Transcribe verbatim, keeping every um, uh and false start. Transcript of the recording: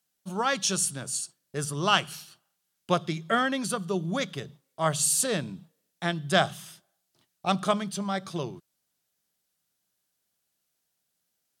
righteousness is life, but the earnings of the wicked are sin and death. I'm coming to my close.